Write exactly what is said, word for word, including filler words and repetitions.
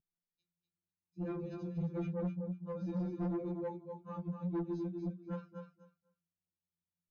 Sie haben mich zu viel versprochen, aber Sie sind vollkommen haben, wie diese Nacht.